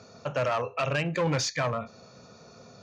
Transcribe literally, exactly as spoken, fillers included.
lateral arrenca una escala.